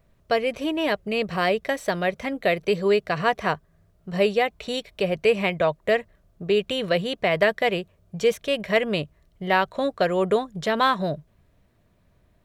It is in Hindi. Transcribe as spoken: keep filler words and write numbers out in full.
परिधि ने अपने भाई का समर्थन करते हुए कहा था, भैया ठीक कहते हैं डॉक्टर, बेटी वही पैदा करे, जिसके घर में, लाखों करोड़ों जमा हों।